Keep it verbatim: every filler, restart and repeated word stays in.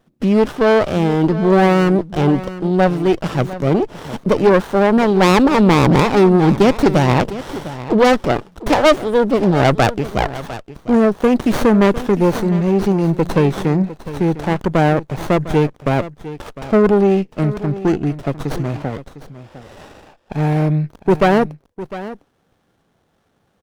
beautiful and warm and lovely husband, that you're a former llama mama, and we'll get to that. Welcome. Tell us a little bit more about yourself. Well, thank you so much for this amazing invitation to talk about a subject that totally and completely touches my heart. Um, without, without